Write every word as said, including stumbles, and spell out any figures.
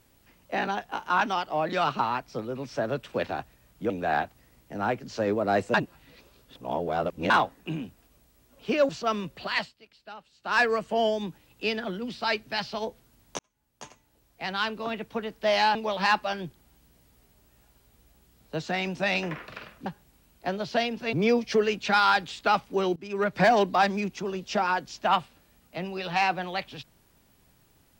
And I, are not all your hearts a little set of Twitter? Young that, and I can say what I think. Oh, well, now, here's some plastic stuff, styrofoam, in a lucite vessel, and I'm going to put it there, and will happen the same thing. And the same thing, mutually charged stuff will be repelled by mutually charged stuff, and we'll have an electric